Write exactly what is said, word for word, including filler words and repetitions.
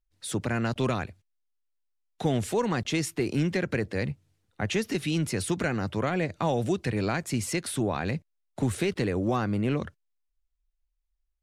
supranaturale. Conform acestei interpretări, aceste ființe supranaturale au avut relații sexuale cu fetele oamenilor